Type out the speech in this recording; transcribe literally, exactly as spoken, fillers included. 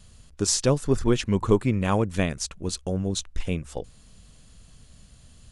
The stealth with which Mukoki now advanced was almost painful.